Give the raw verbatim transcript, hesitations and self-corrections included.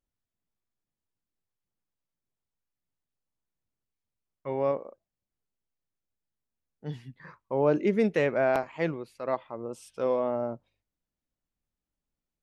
هو هو الايفنت هيبقى حلو الصراحة، بس هو